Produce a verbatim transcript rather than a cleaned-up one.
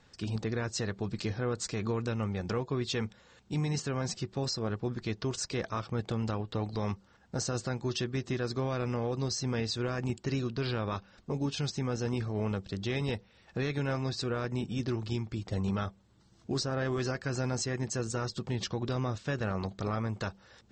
integracija Republike Hrvatske Gordanom Jandrokovićem i ministrom vanjskih poslova Republike Turske Ahmetom Davutoglom. Na sastanku će biti razgovarano o odnosima i suradnji triju država, mogućnostima za njihovo unapređenje, regionalnoj suradnji i drugim pitanjima. U Sarajevu je zakazana sjednica zastupničkog doma Federalnog parlamenta.